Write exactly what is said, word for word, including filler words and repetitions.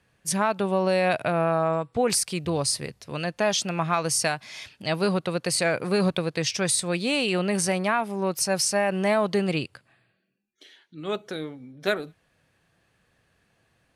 Згадували е, польський досвід. Вони теж намагалися виготовитися, виготовити щось своє, і у них зайняло це все не один рік. Ну от,